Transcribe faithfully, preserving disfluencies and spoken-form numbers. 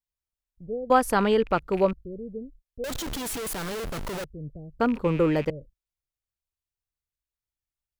கோவா சமையல் பக்குவம் பெரிதும் போர்ச்சுகீசிய சமையல் பக்குவத்தின் தாக்கம் கொண்டுள்ளது.